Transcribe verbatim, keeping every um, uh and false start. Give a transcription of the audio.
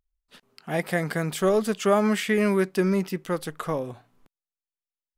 I can control the drum machine with the M I D I protocol.